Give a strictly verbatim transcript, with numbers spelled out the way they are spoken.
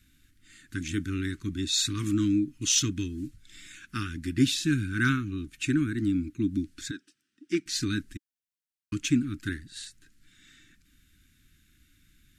takže byl jakoby slavnou osobou. A když se hrál v činoherním klubu před x lety Zločin a trest,